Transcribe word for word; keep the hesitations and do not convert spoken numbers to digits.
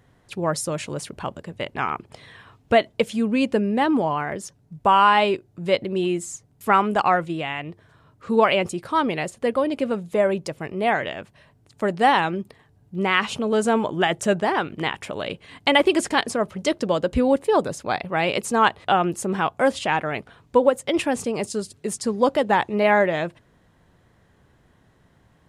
War Socialist Republic of Vietnam. But if you read the memoirs by Vietnamese from the R V N who are anti-communist, they're going to give a very different narrative. For them, nationalism led to them naturally. And I think it's kind of sort of predictable that people would feel this way, right? It's not um, somehow earth-shattering. But what's interesting is, just, is to look at that narrative